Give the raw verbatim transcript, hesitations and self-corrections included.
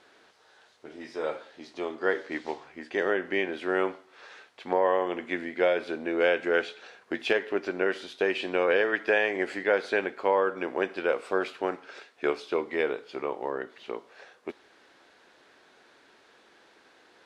But he's uh he's doing great, people. He's getting ready to be in his room. Tomorrow I'm going to give you guys a new address. We checked with the nursing station, though. Everything, if you guys send a card and it went to that first one, he'll still get it, so don't worry. So